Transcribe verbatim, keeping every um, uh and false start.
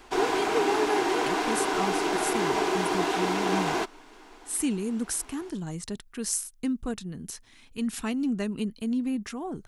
Chris asked Celie as they drew near. Celie looked scandalized at Chris' impertinence in finding them in any way droll.